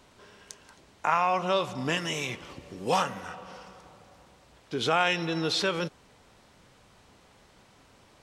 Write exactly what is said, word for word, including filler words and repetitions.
Out of many, one. Designed in the seventeenth